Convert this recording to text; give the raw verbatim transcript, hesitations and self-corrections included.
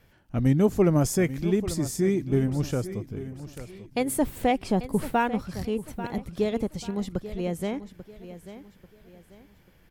המינוף הוא למעשה כלי בסיסי במימוש האסטרטגיה. אין ספק שהתקופה הנוכחית מאתגרת את השימוש בכלי הזה.